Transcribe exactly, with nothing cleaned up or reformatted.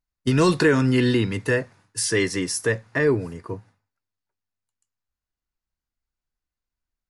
Inoltre ogni limite, se esiste, è unico.